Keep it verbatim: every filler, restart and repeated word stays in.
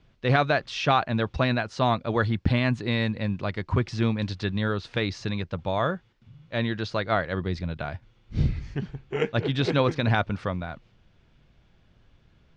they have that shot and they're playing that song where he pans in and like a quick zoom into De Niro's face sitting at the bar, and you're just like, all right, everybody's gonna die. Like you just know what's gonna happen from that.